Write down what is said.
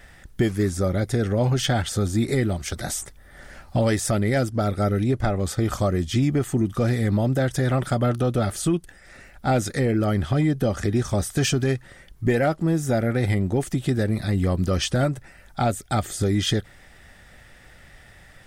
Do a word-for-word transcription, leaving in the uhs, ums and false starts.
به وزارت راه و شهرسازی اعلام شده است. آقای صانعی از برقراری پروازهای خارجی به فرودگاه امام در تهران خبر داد و افزود از ایرلاین‌های داخلی خواسته شده به رغم ضرر هنگفتی که در این ایام داشتند از افزایش